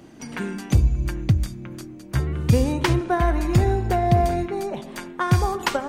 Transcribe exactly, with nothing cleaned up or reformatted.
Thinking about you, baby, I'm on fire.